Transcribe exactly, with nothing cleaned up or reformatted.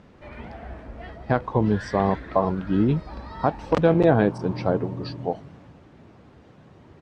Herr Kommissar Barnier hat von der Mehrheitsentscheidung gesprochen.